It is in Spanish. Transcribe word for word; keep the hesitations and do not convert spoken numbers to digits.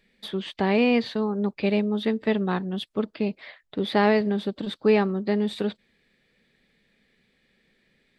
asusta eso, no queremos enfermarnos porque tú sabes, nosotros cuidamos de nuestros